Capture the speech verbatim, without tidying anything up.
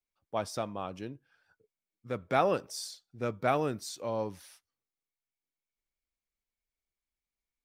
by some margin. The balance, the balance of